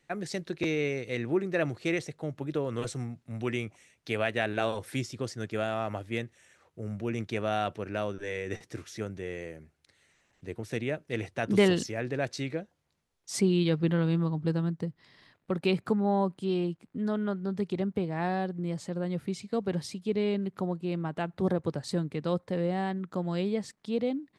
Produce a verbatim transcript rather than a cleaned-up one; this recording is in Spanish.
cambio, siento que el bullying de las mujeres es como un poquito, no es un, un bullying que vaya al lado físico, sino que va más bien un bullying que va por el lado de destrucción de, de ¿cómo sería? El estatus Del, social de la chica. sí, yo opino lo mismo completamente. Porque es como que no, no, no te quieren pegar ni hacer daño físico, pero sí quieren como que matar tu reputación, que todos te vean como ellas quieren